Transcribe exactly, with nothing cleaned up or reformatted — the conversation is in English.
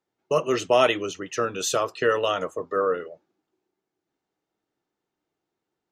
Butler's body was returned to South Carolina for burial.